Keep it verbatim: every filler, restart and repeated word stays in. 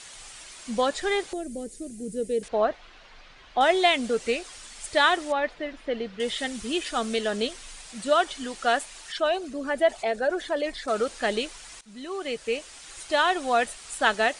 বছরের পর বছর গুজবের পর অরল্যান্ডোতে স্টার ওয়ার্সের সেলিব্রেশন ভি সম্মেলনে জর্জ লুকাস স্বয়ং দু হাজার এগারো সালের শরৎকালে ব্লু রেতে স্টার ওয়ার্স সাগার